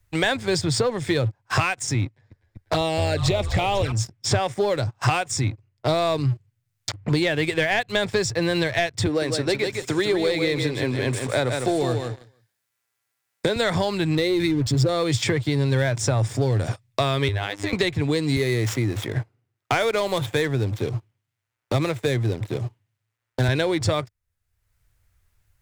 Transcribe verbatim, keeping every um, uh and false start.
Memphis with Silverfield, hot seat. Uh, Jeff Collins, South Florida, hot seat. Um, but yeah, they get they're at Memphis and then they're at Tulane, so they get three away games in, in, in, in, out of four. Then they're home to Navy, which is always tricky, and then they're at South Florida. Uh, I mean, I think they can win the A A C this year. I would almost favor them to. I'm going to favor them to. And I know we talked